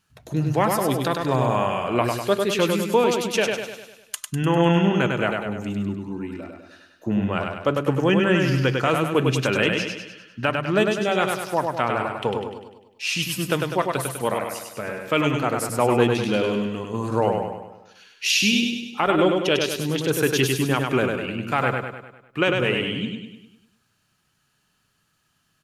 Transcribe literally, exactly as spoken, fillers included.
cumva s-au uitat la, la situație și au zis, bă, știi ce? Nu, nu ne prea convin lucrurile. Cum, pentru că voi ne judecați după niște legi, dar legile alea sunt foarte aleatorii. Și suntem foarte supărați pe felul în care se dau legile în, în Roma. Și are loc ceea ce se numește secesiunea plebei, în care plebeii